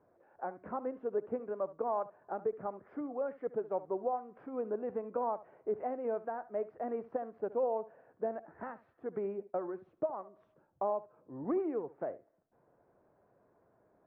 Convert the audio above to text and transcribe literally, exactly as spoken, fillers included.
and come into the kingdom of God and become true worshippers of the one true and the living God, if any of that makes any sense at all, then it has to be a response of real faith.